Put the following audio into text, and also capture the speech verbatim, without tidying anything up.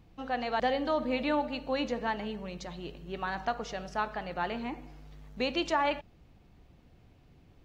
करने वाले दरिंदों भेड़ियों की कोई जगह नहीं होनी चाहिए। ये मानवता को शर्मसार करने वाले हैं। बेटी चाहे